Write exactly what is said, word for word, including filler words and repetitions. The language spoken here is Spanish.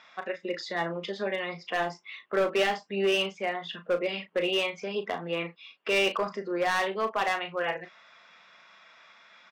a reflexionar mucho sobre nuestras propias vivencias, nuestras propias experiencias y también que constituya algo para mejorar